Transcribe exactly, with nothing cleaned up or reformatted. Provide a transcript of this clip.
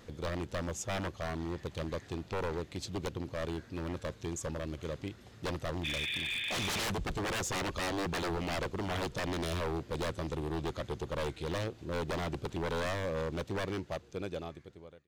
ග්‍රහණී තම සාමකාමීව ප්‍රචණ්ඩත්වයෙන් තොරව කිසිදු ගැටුම්කාරියෙක් නොවන තත්ත්වයෙන් සමරන්න කියලා අපි ජනතාවගෙන් ඉල්ලා සිටිනවා. ජනාධිපතිවරයා සාමකාමී බලවමාරකට මම හිතන්නේ නැහැ ඔහු ප්‍රජාතන්ත්‍ර විරෝධී කටයුතු කරයි කියලා. ජනාධිපතිවරයා මැතිවරණයෙන් පත් වෙන ජනාධිපතිවරයාට